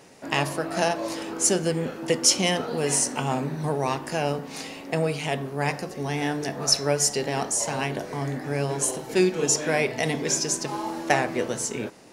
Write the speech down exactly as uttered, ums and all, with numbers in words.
Africa. So the, the tent was um, Morocco, and we had rack of lamb that was roasted outside on grills. The food was great, and it was just a fabulous evening.